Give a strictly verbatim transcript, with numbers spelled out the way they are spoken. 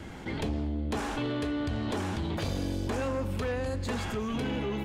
Well, I've read just a little